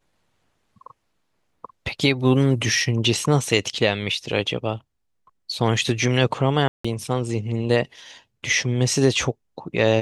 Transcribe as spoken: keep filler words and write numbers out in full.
Peki bunun düşüncesi nasıl etkilenmiştir acaba? Sonuçta cümle kuramayan bir insan zihninde düşünmesi de çok